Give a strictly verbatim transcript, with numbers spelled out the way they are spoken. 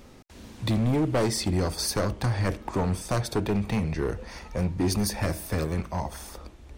The nearby city of Celta had grown faster than Tanger, and business had fallen off.